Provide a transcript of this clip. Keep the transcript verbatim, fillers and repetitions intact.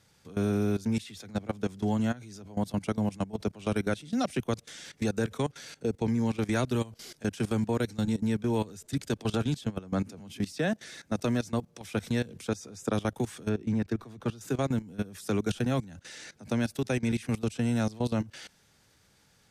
zmieścić tak naprawdę w dłoniach i za pomocą czego można było te pożary gasić. Na przykład wiaderko, pomimo że wiadro czy węborek no nie, nie było stricte pożarniczym elementem oczywiście, natomiast no, powszechnie przez strażaków i nie tylko wykorzystywanym w celu gaszenia ognia. Natomiast tutaj mieliśmy już do czynienia z wozem